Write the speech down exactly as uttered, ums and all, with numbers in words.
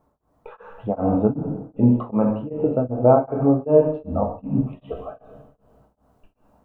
Jansen instrumentierte seine Werke nur selten auf die übliche Weise.